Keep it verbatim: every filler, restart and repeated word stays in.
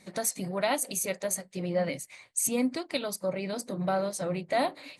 ciertas figuras y ciertas actividades. Siento que los corridos tumbados ahorita